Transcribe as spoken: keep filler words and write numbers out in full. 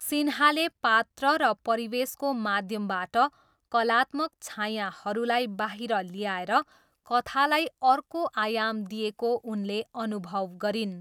सिन्हाले पात्र र परिवेशको माध्यमबाट कलात्मक छायाहरूलाई बाहिर ल्याएर कथालाई अर्को आयाम दिएको उनले अनुभव गरिन्।